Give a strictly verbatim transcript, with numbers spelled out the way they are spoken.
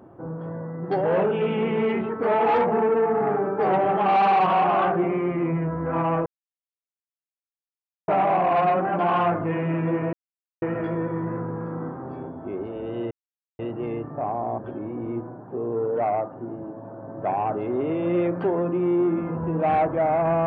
রাখি দাঁড়ে করিস রাজা।